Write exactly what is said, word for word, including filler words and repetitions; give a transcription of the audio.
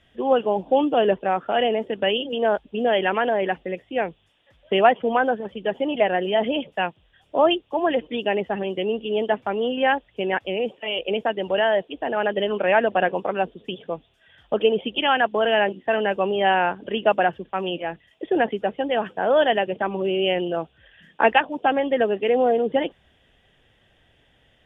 Tuvo el conjunto de los trabajadores en ese país, vino, vino de la mano de la selección. Se va sumando a esa situación y la realidad es esta. Hoy, ¿cómo le explican esas veinte mil quinientas familias que en, este, en esta temporada de fiesta no van a tener un regalo para comprarle a sus hijos? O que ni siquiera van a poder garantizar una comida rica para su familia. Es una situación devastadora la que estamos viviendo. Acá justamente lo que queremos denunciar es